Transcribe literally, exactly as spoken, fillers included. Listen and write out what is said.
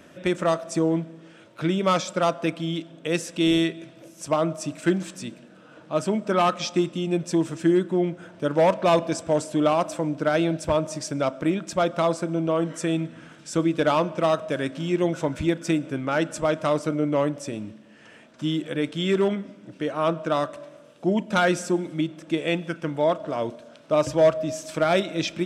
Fraktion Klimastrategie S G zwanzig fünfzig. Als Unterlage steht Ihnen zur Verfügung der Wortlaut des Postulats vom dreiundzwanzigsten April zweitausendneunzehn sowie der Antrag der Regierung vom vierzehnten Mai zweitausendneunzehn. Die Regierung beantragt Gutheissung mit geändertem Wortlaut. Das Wort ist frei. Es spricht